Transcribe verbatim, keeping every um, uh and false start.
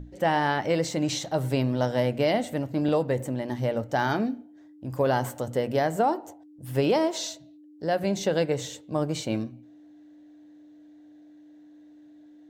את האלה שנשאבים לרגש, ונותנים לו בעצם לנהל אותם, עם כל האסטרטגיה הזאת, ויש להבין שרגש מרגישים.